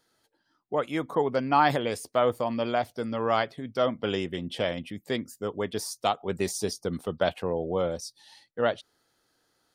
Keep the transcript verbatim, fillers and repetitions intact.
what you call the nihilists, both on the left and the right, who don't believe in change, who thinks that we're just stuck with this system for better or worse. You're actually